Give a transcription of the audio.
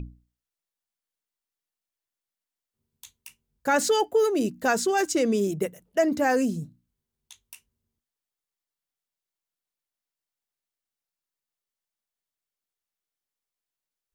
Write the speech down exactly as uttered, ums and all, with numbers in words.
Kasuwar Kurmi kasuwa ce mai daɗaɗɗen tarihi.